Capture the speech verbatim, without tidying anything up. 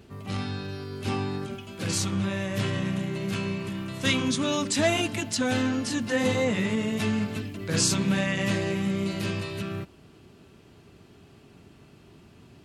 Things will take a turn today. Besame.